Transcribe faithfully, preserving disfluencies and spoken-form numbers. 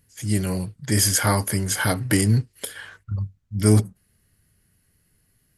You know, this is how things have been. Though